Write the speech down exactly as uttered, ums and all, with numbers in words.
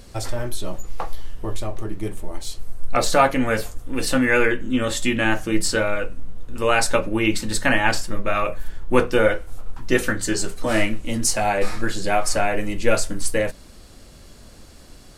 last time, so works out pretty good for us. I was talking with, with some of your other, you know, student athletes uh, the last couple weeks, and just kind of asked them about what the differences of playing inside versus outside and the adjustments they have